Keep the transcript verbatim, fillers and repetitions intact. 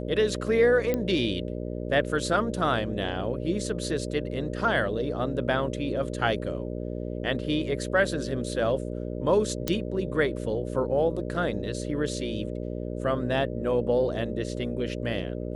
It is clear, indeed, that for some time now he subsisted entirely on the bounty of Tycho, and he expresses himself most deeply grateful for all the kindness he received from that noble and distinguished man.